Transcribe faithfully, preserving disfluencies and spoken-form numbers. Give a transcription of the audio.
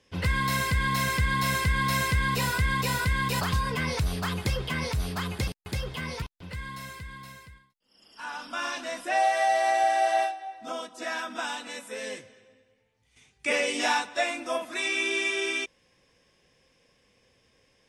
Que ya tengo frío.